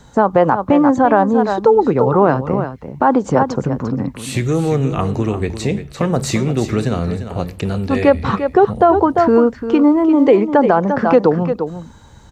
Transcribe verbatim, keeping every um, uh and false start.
그래서 맨 앞에 있는 사람이 수동으로 열어야 돼. 파리 지하철은 문을. 지금은 안 그러겠지? 설마 지금도 그러진 않을 것 같긴 한데. 그게 바뀌었다고 듣기는 했는데 일단 나는 그게 너무